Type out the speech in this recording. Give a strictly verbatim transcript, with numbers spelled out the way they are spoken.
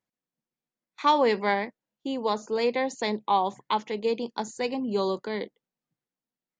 However, he was later sent off after getting a second yellow card.